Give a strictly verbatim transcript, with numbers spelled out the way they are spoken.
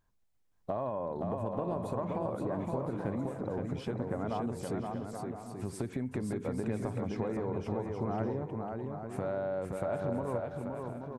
اه بفضلها بصراحة، يعني في وقت الخريف أو في الشتاء كمان عن الصيف. في الصيف يمكن بيبقى الدنيا زحمة شوية والرطوبة بتكون عالية. ف... فآخر مرة